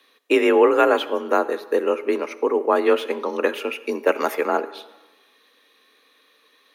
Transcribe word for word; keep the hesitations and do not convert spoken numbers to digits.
y divulga las bondades de los vinos uruguayos en congresos internacionales.